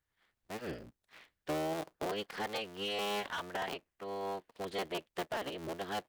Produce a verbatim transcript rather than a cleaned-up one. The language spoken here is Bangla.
হুম। তো ওইখানে গিয়ে আমরা একটু খুঁজে দেখতে পারি। মনে হয়